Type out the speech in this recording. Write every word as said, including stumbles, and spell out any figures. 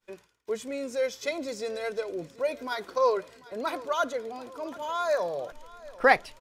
which means there's changes in there that will break my code and my project won't compile. Correct.